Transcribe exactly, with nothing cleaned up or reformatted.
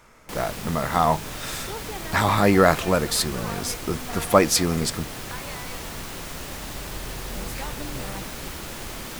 that no matter how how high your athletic ceiling is, the, the fight ceiling is com